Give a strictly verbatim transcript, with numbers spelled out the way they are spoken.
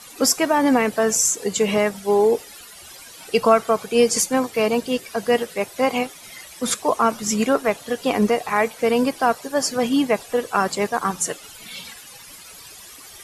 उसके बाद हमारे पास जो है वो एक और प्रॉपर्टी है जिसमें वो कह रहे हैं कि अगर वेक्टर है उसको आप ज़ीरो वेक्टर के अंदर ऐड करेंगे तो आपके पास वही वेक्टर आ जाएगा आंसर।